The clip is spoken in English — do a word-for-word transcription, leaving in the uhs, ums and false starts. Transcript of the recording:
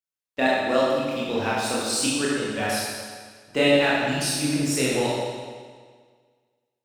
that wealthy people have some secret investment, then at least you can say, well,